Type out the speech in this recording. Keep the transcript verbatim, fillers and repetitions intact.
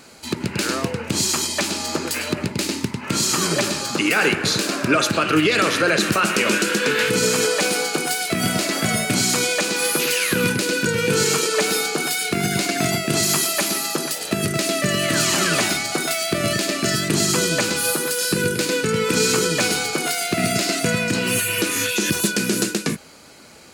Diarix, los patrulleros del espacio.